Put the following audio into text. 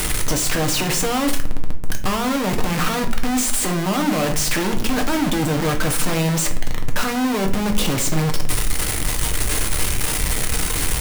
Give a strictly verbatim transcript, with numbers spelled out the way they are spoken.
Distress yourself? I, like my high priests in Monlord Street, can undo the work of flames. Kindly open the casement.